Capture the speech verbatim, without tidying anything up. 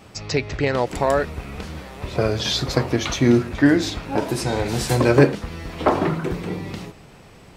take the piano apart. So it just looks like there's two grooves at this end and this end of it.